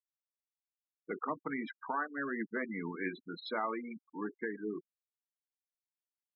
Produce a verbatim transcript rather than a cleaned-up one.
The company's primary venue is the Salle Richelieu.